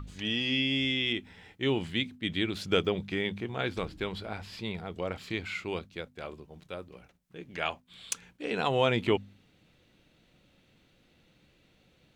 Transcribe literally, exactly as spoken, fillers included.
Vi, eu vi que pediram o Cidadão Quem, o que mais nós temos? Ah, sim, agora fechou aqui a tela do computador. Legal. Bem na hora em que eu